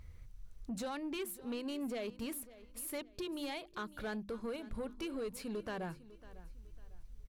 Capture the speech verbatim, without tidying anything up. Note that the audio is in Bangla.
জন্ডিস, মেনিনজাইটিস, সেপ্টিমিয়ায় আক্রান্ত হয়ে ভর্তি হয়েছিল তারা।